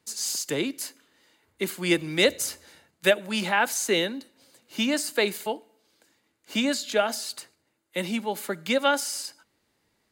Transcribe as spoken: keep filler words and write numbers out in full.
state, if we admit that we have sinned, he is faithful, he is just, and he will forgive us